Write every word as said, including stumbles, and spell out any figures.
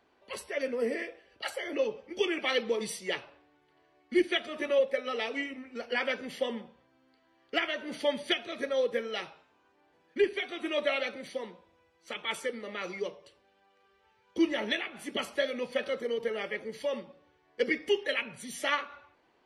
Pasteur non, pasteur non, on connaît pas le bon ici. Il fait rentrer dans l'hôtel là, oui, là avec une femme. Là avec une femme, fait rentrer dans l'hôtel là. Il fait rentrer dans l'hôtel avec une femme. Ça passe dans Marriott. Quand il y a l'élab dit pasteur, nous fait rentrer dans l'hôtel avec une femme. Et puis tout l'élab dit ça.